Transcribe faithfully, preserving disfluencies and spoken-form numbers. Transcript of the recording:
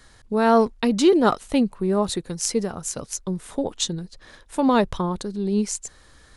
Well, I do not think we ought to consider ourselves unfortunate, for my part at least.